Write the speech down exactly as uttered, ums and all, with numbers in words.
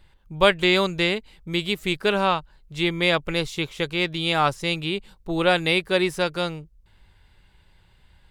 बड्डे होंदे, मिगी फिकर हा जे में अपने शिक्षकें दियें आसें गी पूरा नेईं करी सकङ।